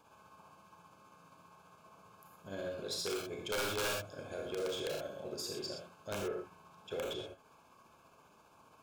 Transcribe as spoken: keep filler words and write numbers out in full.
And let's say we pick Georgia and have Georgia and all the cities under Georgia.